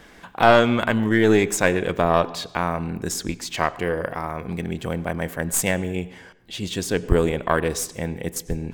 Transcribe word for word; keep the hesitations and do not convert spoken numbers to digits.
Um, I'm really excited about um, this week's chapter. Um, I'm going to be joined by my friend Sammy. She's just a brilliant artist, and it's been